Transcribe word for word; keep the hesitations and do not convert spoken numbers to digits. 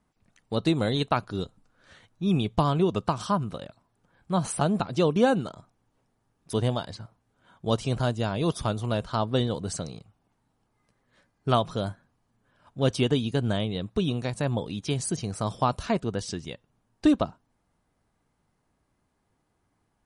我对门一大哥，一米八六的大汉子呀，那散打教练呢。昨天晚上，我听他家又传出来他温柔的声音：“老婆，我觉得一个男人不应该在某一件事情上花太多的时间，对吧？”